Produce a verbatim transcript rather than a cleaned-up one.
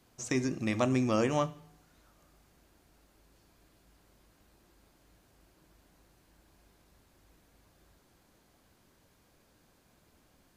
xây dựng nền văn minh mới đúng không?